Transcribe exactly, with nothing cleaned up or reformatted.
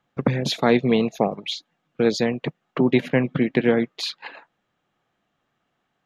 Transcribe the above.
The verb has five main forms: present, two different preterites,